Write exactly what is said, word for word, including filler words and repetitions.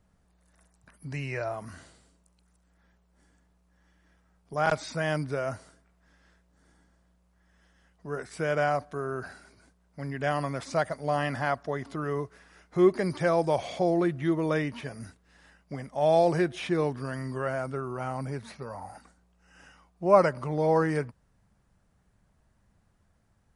the um, last stanza where it said after, when you're down on the second line halfway through, who can tell the holy jubilation when all his children gather around his throne? What a glorious